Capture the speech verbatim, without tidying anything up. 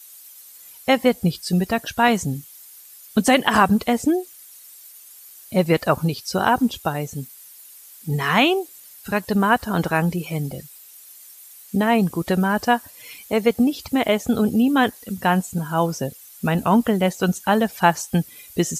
Er wird nicht zu Mittag speisen. Und sein Abendessen? Er wird auch nicht zu Abend speisen. Nein? Fragte Martha und rang die Hände. Nein, gute Martha, er wird nicht mehr essen und niemand im ganzen Hause. Mein Onkel lässt uns alle fasten, bis es